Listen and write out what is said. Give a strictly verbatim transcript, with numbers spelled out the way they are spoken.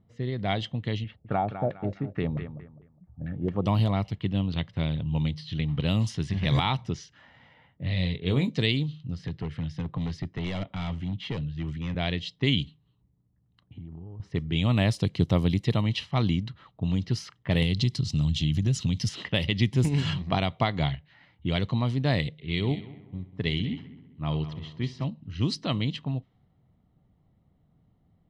seriedade com que a gente trata esse tema. Né? E eu vou dar um relato aqui, já que está momentos de lembranças e relatos. É, eu entrei no setor financeiro, como eu citei, há, há vinte anos. E eu vinha da área de T I. E vou ser bem honesto aqui, eu estava literalmente falido, com muitos créditos, não dívidas, muitos créditos para pagar. E olha como a vida é. Eu entrei na outra instituição justamente como